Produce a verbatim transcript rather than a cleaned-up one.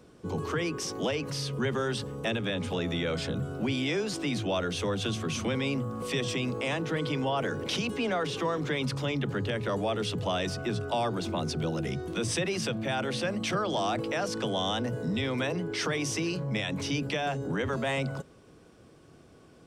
Creeks, lakes, rivers, and eventually the ocean. We use these water sources for swimming, fishing, and drinking water. Keeping our storm drains clean to protect our water supplies is our responsibility. The cities of Patterson, Turlock, Escalon, Newman, Tracy, Manteca, Riverbank,